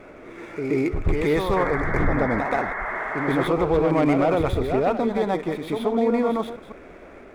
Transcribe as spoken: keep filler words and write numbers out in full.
y porque eso es fundamental. Y nosotros podemos animar a la sociedad también a que, si somos unidos, nos